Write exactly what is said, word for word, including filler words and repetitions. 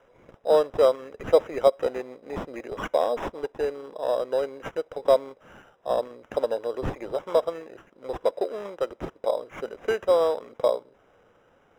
Und ähm, ich hoffe, ihr habt an den nächsten Videos Spaß. Mit dem äh, neuen Schnittprogramm ähm, kann man auch noch lustige Sachen machen. Ich muss mal gucken, da gibt es ein paar schöne Filter und ein paar